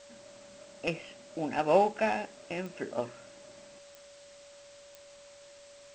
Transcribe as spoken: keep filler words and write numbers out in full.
Es una boca en flor.